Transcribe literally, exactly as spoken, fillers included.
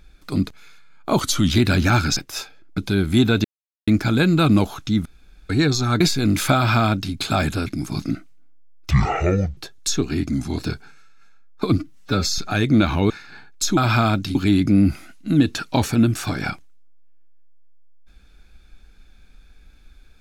und auch zu jeder Jahreszeit. Bitte weder den Kalender noch die Vorhersage, bis in Faha die Kleider wurden, die Haut zu Regen wurde und das eigene Haus zu Faha die Regen mit offenem Feuer.